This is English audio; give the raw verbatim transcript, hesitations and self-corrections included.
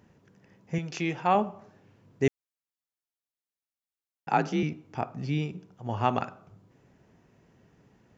Heng Chee How Haji Mohamad